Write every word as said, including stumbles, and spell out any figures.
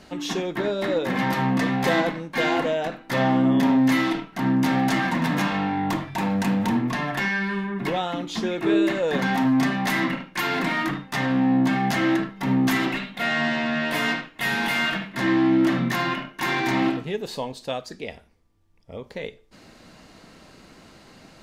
Sugar. Da, da, da, brown sugar. And here the song starts again. Okay.